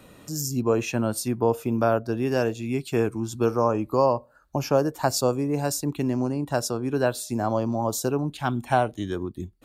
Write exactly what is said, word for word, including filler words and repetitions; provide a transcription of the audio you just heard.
زیبایی شناسی با فیلمبرداری درجه یک روزبه رایگاه ما شاهد تصاویری هستیم که نمونه این تصاویر رو در سینمای معاصرمون کمتر دیده بودیم.